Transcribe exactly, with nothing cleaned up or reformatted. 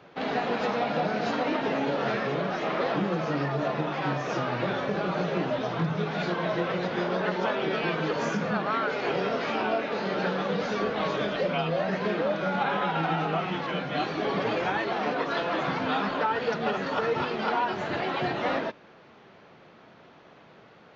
Italia per sei